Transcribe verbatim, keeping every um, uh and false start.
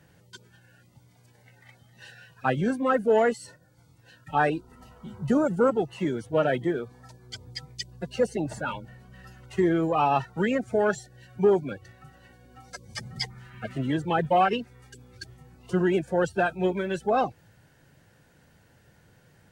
I use my voice. I do a verbal cue is what I do. A kissing sound to uh, reinforce movement. I can use my body to reinforce that movement as well.